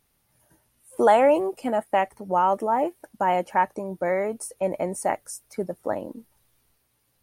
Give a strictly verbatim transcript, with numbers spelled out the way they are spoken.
Flaring can affect wildlife by attracting birds and insects to the flame.